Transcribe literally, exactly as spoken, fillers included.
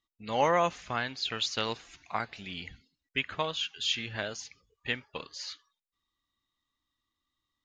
Nora finds herself ugly because she has pimples.